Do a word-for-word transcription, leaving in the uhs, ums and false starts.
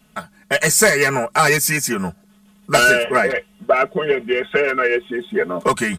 I say, you know, I yes, you know. That's it, right. Back when you say, no, yes, you know. Okay.